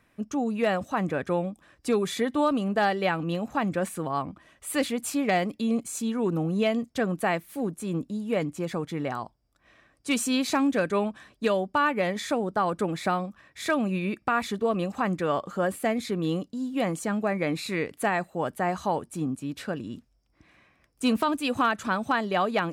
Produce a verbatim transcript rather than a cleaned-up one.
住院患者中，九十多名的两名患者死亡，四十七人因吸入浓烟正在附近医院接受治疗。据悉，伤者中有八人受到重伤，剩余八十多名患者和三十名医院相关人士在火灾后紧急撤离。警方计划传唤疗养